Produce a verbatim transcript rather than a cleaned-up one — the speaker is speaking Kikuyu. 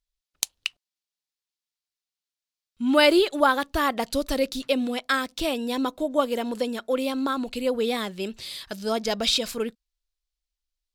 Mweri wa gatandatũ tariki imwe a Kenya makũngũagĩra muthenya ũrĩa mamũkĩrire wĩyathi thutha wa njamba cia bũrũri